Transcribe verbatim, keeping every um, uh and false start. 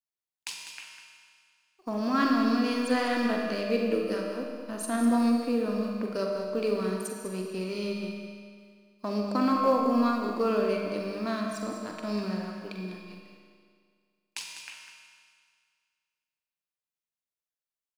Omwana omulenzi ayambadde ebiddugavu asamba omupiira omuddugavu oguli wansi ku bigere bye. Omukono gwe ogumu agugololedde mu maaso ate omulala guli mabega.